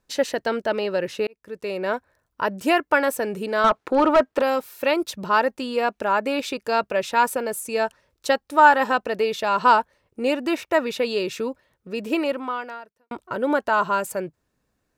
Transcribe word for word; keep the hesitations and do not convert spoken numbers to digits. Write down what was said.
दशशतं तमे वर्षे कृतेन अध्यर्पणसन्धिना पूर्वत्र फ्रेञ्च् भारतीय प्रादेशिक प्रशासनस्य चत्वारः प्रदेशाः निर्दिष्टविषयेषु विधिनिर्माणार्थम् अनुमताः सन्ति।